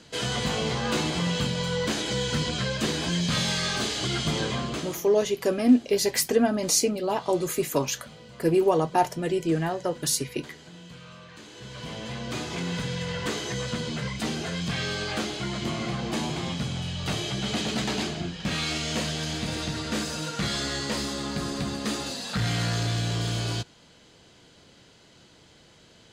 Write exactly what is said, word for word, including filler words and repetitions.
Morfològicament és extremament similar al dofí fosc, que viu a la part meridional del Pacífic.